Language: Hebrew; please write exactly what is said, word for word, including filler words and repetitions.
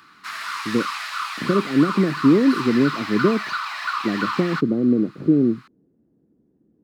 וחלק ענק מהציון זה באמת עבודות להגשה שבהם מנתחים